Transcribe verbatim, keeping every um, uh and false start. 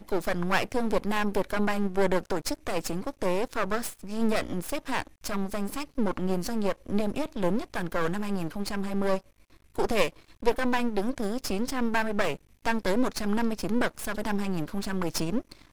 Cổ phần Ngoại thương Việt Nam Vietcombank vừa được Tổ chức Tài chính Quốc tế Forbes ghi nhận xếp hạng trong danh sách một nghìn doanh nghiệp niêm yết lớn nhất toàn cầu năm hai nghìn không trăm hai mươi. Cụ thể, Vietcombank đứng thứ chín trăm ba mươi bảy, tăng tới một trăm năm mươi chín bậc so với năm hai nghìn không trăm mười chín,